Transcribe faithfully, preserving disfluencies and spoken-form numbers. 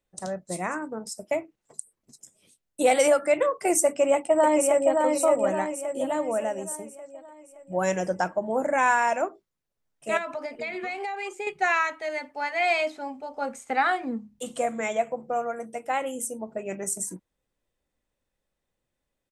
estaba esperando, no sé qué. Y él le dijo que no, que se quería quedar ese día con su abuela. Y la abuela dice, bueno, esto está como raro. Claro, porque que él venga a visitarte después de eso es un poco extraño. Y que me haya comprado unos lentes carísimos que yo necesito.